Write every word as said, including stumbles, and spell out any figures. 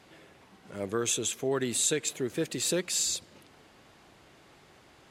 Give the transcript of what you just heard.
uh, verses forty-six through fifty-six.